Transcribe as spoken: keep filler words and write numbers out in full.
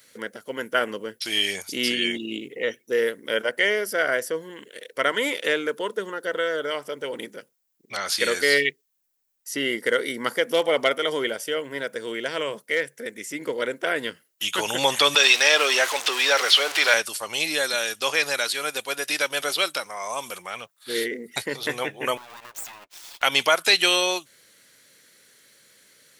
me estás comentando, pues. Sí, y sí. este, la verdad que, o sea, eso es un, para mí el deporte es una carrera de verdad bastante bonita. Así creo es. que sí, creo, y más que todo por la parte de la jubilación. Mira, te jubilas a los, ¿qué? treinta y cinco, cuarenta años. Y con un montón de dinero, ya con tu vida resuelta y la de tu familia, y la de dos generaciones después de ti también resuelta. No, hombre, hermano. Sí. Es una, una... A mi parte, yo